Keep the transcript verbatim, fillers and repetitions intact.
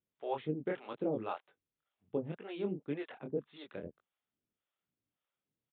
پوشن پٮ۪ٹھ مہ تراو لتھ بہٕ ہٮ۪کہٕ نہٕ یِم کٕنِتھ اگر ژٕ یہِ کرکھ